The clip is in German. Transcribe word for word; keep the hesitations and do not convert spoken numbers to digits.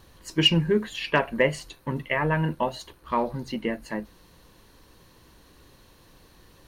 Zwischen Höchstadt West und Erlangen Ost brauchen Sie derzeit